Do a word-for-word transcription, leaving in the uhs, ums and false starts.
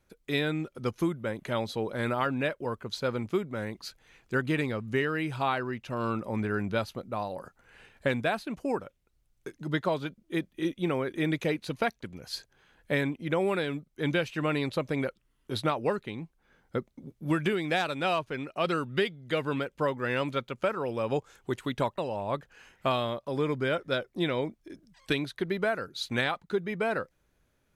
in the Food Bank Council and our network of seven food banks, they're getting a very high return on their investment dollar. And that's important because it, it, it you know, it indicates effectiveness. And you don't want to invest your money in something that is not working. We're doing that enough in other big government programs at the federal level, which we talked along uh, a little bit, that, you know, things could be better. SNAP could be better.